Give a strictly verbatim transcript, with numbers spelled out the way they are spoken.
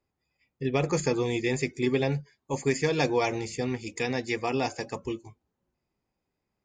El barco estadounidense Cleveland ofreció a la guarnición mexicana llevarla hasta Acapulco.